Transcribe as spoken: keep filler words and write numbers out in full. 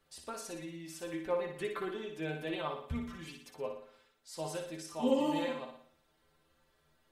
je sais pas, ça lui, ça lui permet de décoller, de, d'aller un peu plus vite, quoi. Sans être extraordinaire. Oh